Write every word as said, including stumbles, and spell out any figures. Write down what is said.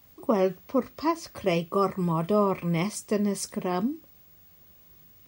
Gweld pwrpas creu gormod o ornest yn y sgrym.